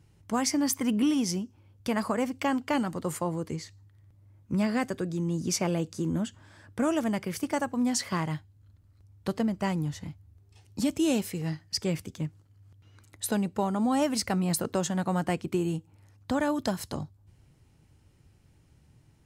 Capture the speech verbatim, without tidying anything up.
που άρχισε να στριγκλίζει και να χορεύει καν-καν από το φόβο της. Μια γάτα τον κυνήγησε, αλλά εκείνος πρόλαβε να κρυφτεί κάτω από μια σχάρα. Τότε μετάνιωσε. «Γιατί έφυγα», σκέφτηκε. «Στον υπόνομο έβρισκα μία στο τόσο ένα κομματάκι τυρί. Τώρα ούτε αυτό».